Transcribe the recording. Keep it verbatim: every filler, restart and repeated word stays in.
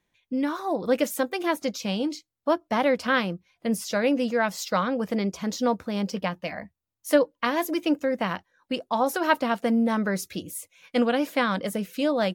No, like if something has to change, what better time than starting the year off strong with an intentional plan to get there? So as we think through that, we also have to have the numbers piece. And what I found is I feel like